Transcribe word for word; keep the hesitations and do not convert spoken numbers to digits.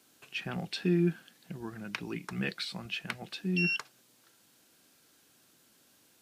channel two, and we're going to delete mix on channel two.